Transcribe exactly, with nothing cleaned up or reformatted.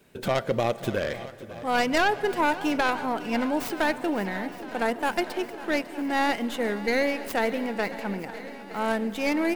to talk about today? Well, I know I've been talking about how animals survive the winter, but I thought I'd take a break from that and share a very exciting event coming up. On January